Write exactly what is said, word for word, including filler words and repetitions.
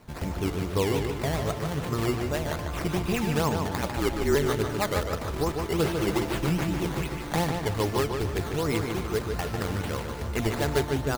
including Vogue, Elle, and Marie Claire. She became known after appearing on the cover of Sports Illustrated Teen Music and for her work with Victoria's Secret as an angel. In December two thousand